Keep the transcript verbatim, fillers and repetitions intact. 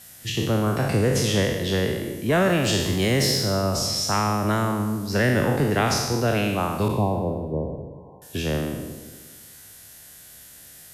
ešte poviem len také veci, že, že ja verím, že dnes sa nám zrejme opäť raz podarí vám dokázať, že